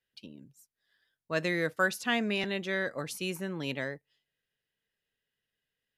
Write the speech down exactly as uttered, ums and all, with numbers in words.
teams. Whether you're a first-time manager or seasoned leader,